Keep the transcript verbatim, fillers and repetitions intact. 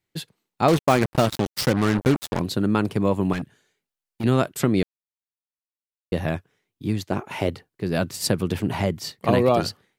I was buying a personal trimmer in Boots once, and a man came over and went, you know that trimmer your hair? Use that head, because it had several different heads, connectors. Oh, right.